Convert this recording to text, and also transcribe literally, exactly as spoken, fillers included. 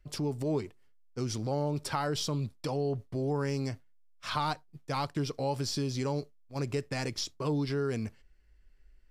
to avoid those long, tiresome, dull, boring, hot doctor's offices. You don't want to get that exposure and